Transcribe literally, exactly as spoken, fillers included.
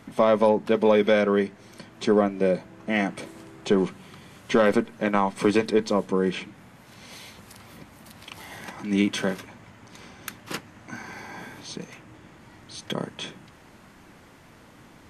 five volt double A battery to run the amp to drive it, and I'll present its operation on the eight track. Say start.